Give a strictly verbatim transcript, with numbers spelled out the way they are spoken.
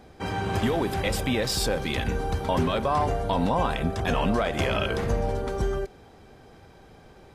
You're with S B S Serbian, on mobile, online and on radio.